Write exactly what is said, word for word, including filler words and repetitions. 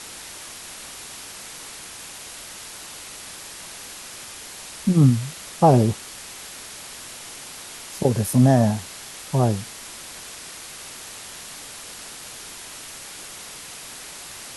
うん。はい。そうですね。はい。